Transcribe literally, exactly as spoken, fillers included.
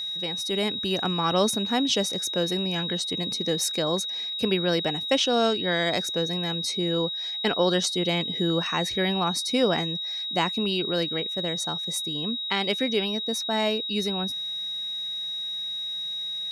advanced student be a model, sometimes just exposing the younger student to those skills can be really beneficial. You're exposing them to an older student who has hearing loss too, and that can be really great for their self-esteem. And if you're doing it this way, using one